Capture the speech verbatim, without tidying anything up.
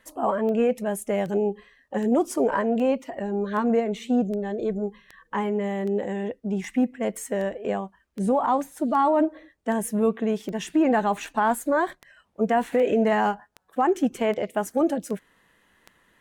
Bau angeht, was deren äh, Nutzung angeht, ähm, haben wir entschieden, dann eben einen, äh, die Spielplätze eher so auszubauen, dass wirklich das Spielen darauf Spaß macht und dafür in der Quantität etwas runterzufahren.